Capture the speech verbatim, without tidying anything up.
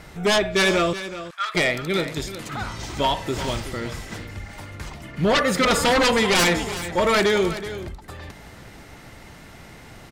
That dead elf. Okay, I'm gonna just bop this one first. Mort is gonna solo me, guys! What do I do?